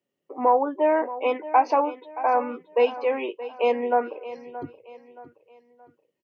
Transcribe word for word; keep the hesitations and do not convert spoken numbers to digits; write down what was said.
Mulder en Assault and Battery en Londres.